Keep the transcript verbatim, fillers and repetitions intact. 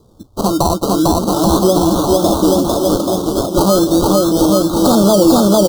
看吧看吧看吧，然后然后然后然后然后那个那个。